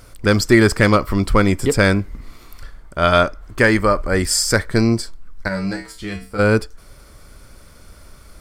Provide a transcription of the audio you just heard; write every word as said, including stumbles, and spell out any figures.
Them Steelers came up from twenty to yep. ten. Uh, gave up a second and next year third.